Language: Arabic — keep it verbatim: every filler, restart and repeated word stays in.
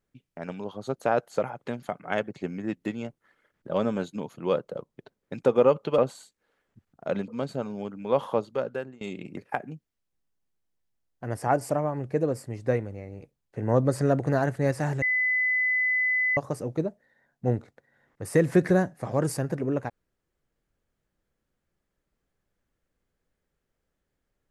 يعني الملخصات ساعات صراحة بتنفع معايا، بتلم لي الدنيا لو انا مزنوق في الوقت او كده. انت جربت بقى بس مثلا والملخص بقى ده اللي يلحقني؟ انا ساعات الصراحه بعمل كده بس مش دايما، يعني في المواد مثلا اللي أنا بكون عارف ان هي سهله تلخص او كده ممكن. بس هي الفكره في حوار السنات اللي بقول لك